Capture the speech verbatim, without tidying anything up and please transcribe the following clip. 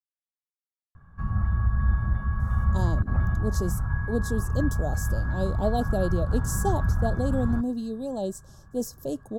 Um, which is which was interesting. I, I like that idea, except that later in the movie you realize this fake